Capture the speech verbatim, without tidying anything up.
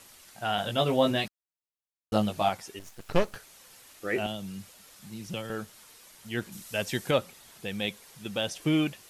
Uh, another one that on the box is the Cook. Right. Um, these are your that's your Cook. They make the best food.